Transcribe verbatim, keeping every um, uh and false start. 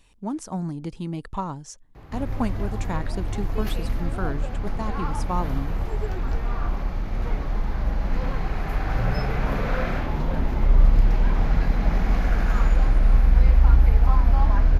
Once only did he make pause, at a point where the tracks of two horses converged with that he was following.